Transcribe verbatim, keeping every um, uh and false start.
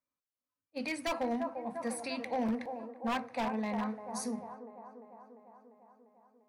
It is the home of the state-owned North Carolina Zoo.